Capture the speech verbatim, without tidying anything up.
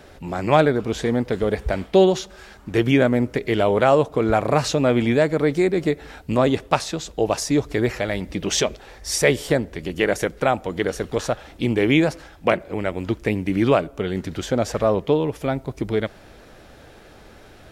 manuales de procedimiento que ahora están todos debidamente elaborados con la razonabilidad que requiere que no hay espacios o vacíos que deja la institución. Si hay gente que quiere hacer trampa o quiere hacer cosas indebidas, bueno, es una conducta individual, pero la institución ha cerrado todos los flancos que pudieran...